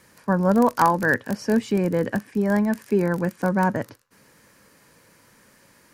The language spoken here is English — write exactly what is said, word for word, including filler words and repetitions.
for little Albert associated a feeling of fear with the rabbit.